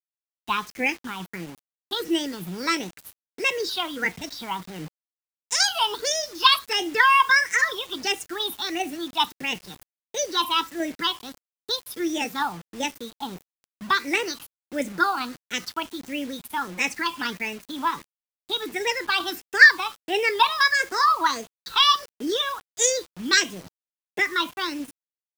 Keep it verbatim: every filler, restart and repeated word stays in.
That's correct, my friend. His name is Lennox. Let me show you a picture of him. Isn't he just adorable? Oh, you can just squeeze him. Isn't he just precious? He's just absolutely precious. He's two years old. Yes, he is. But Lennox was born at twenty-three weeks old. That's correct, my friends. He was. He was delivered by his father in the middle of a hallway. Can you imagine? But my friends,